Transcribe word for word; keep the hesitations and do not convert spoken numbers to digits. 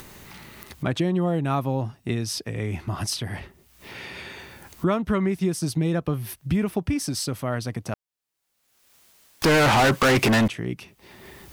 My January novel is a monster. Run Prometheus is made up of beautiful pieces so far as I could tell. Their heartbreak and intrigue.